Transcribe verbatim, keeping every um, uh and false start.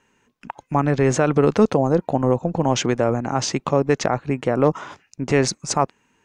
মানে রেজাল্ট বেরোতেও তোমাদের কোনো রকম কোনো অসুবিধা হবে না। আর শিক্ষকদের চাকরি গেল যে সাত